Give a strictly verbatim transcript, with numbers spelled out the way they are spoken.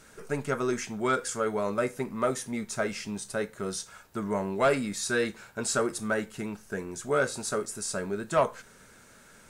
think evolution works very well, and they think most mutations take us the wrong way, you see, and so it's making things worse, and so it's the same with a dog.